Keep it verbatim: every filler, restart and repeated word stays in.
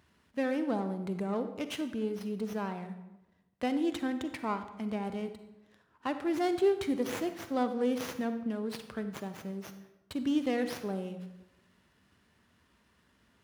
"Very well, Indigo, it shall be as you desire." Then he turned to Trot and added, "I present you to the six lovely snub-nosed princesses, to be their slave."